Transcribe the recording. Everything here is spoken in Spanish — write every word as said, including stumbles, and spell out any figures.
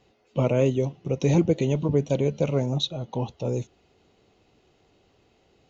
Para ello, protege al pequeño propietario de terrenos a costa de